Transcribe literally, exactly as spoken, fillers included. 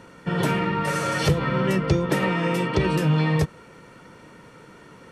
স্বপ্নে তোমায় কে